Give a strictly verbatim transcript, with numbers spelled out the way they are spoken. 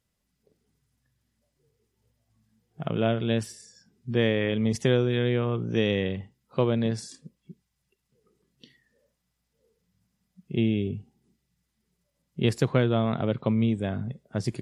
hablarles del Ministerio de Jóvenes y, y este jueves va a haber comida, así que